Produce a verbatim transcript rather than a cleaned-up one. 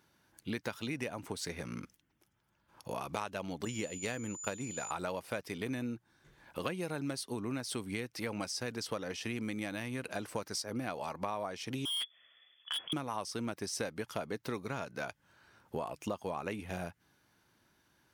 لتخليد أنفسهم. وبعد مضي أيام قليلة على وفاة لينين، غير المسؤولون السوفييت يوم السادس والعشرين من يناير ألف وتسعمائة وأربعة وعشرين العاصمة السابقة بتروغراد، وأطلقوا عليها